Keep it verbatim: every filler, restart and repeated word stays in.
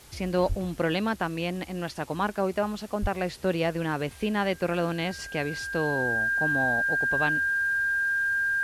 siendo un problema también en nuestra comarca. Hoy te vamos a contar la historia de una vecina de Torrelodones que ha visto cómo ocupaban